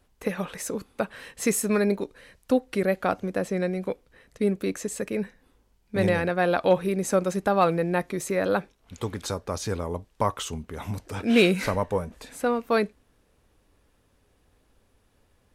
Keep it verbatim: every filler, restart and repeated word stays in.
teollisuutta. Siis semmoinen niin kuin tukkirekat, mitä siinä niin kuin Twin Peaksissäkin menee niin, aina välillä ohi, niin se on tosi tavallinen näky siellä. Tukit saattaa siellä olla paksumpia, mutta niin. sama pointti. Sama pointti.